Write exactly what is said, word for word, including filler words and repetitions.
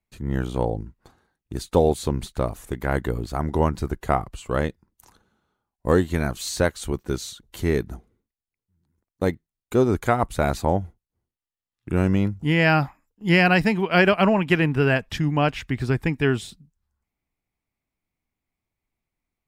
eighteen years old. You stole some stuff. The guy goes, I'm going to the cops, right? Or you can have sex with this kid. Like, go to the cops, asshole. You know what I mean? Yeah. Yeah, and I think I don't I don't want to get into that too much because I think there's